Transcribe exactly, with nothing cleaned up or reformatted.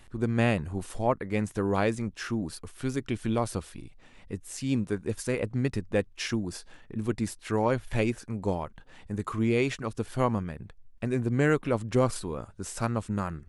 To the men who fought against the rising truths of physical philosophy, it seemed that if they admitted that truth, it would destroy faith in God, in the creation of the firmament, and in the miracle of Joshua, the son of Nun.